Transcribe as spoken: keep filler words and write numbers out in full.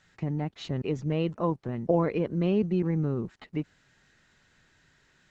connection is made open or it may be removed.